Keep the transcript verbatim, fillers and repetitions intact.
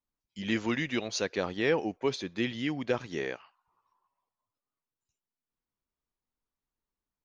Il évolue durant sa carrière au poste d'ailier ou d'arrière.